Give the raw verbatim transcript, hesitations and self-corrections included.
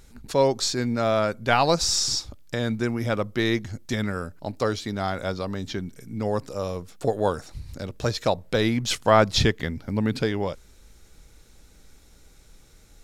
folks in uh, Dallas. And then we had a big dinner on Thursday night, as I mentioned, north of Fort Worth at a place called Babe's Fried Chicken. And let me tell you what,